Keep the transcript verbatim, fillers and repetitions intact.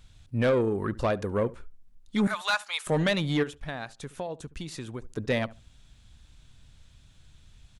"No," replied the rope. "You have left me for many years past to fall to pieces with the damp."